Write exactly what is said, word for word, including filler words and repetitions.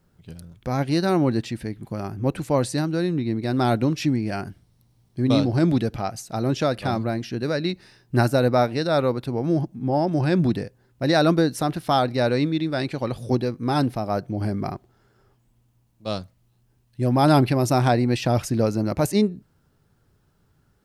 بقیه در مورد چی فکر میکنن؟ ما تو فارسی هم داریم دیگه، میگن مردم چی میگن. ببینید مهم بوده، پس الان شاید کم رنگ شده ولی نظر بقیه در رابطه با ما مهم بوده، ولی الان به سمت فردگرایی میریم و اینکه حالا خود من فقط مهمم. بله. یا منم که مثلا حریم شخصی لازم دارم. پس این